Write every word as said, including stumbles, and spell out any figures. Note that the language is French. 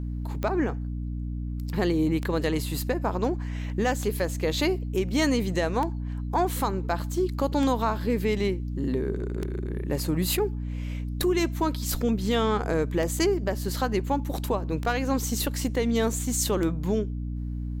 coupables, enfin les, les, comment dire, les suspects, pardon, là c'est face cachée, et bien évidemment, en fin de partie, quand on aura révélé le, la solution, tous les points qui seront bien euh, placés, bah, ce sera des points pour toi. Donc par exemple, si sûr que si tu as mis un six sur le bon